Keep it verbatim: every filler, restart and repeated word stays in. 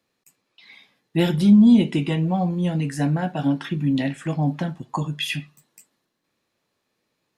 Verdini est également mis en examen par un tribunal florentin pour corruption.